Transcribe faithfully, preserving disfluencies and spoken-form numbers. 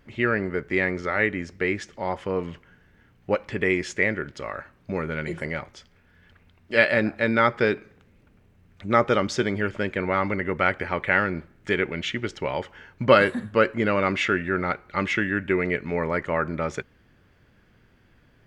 hearing that the anxiety is based off of what today's standards are more than anything else. And and not that not that I'm sitting here thinking, well, I'm going to go back to how Karen did it when she was twelve, but but you know, and I'm sure you're not. I'm sure you're doing it more like Arden does it.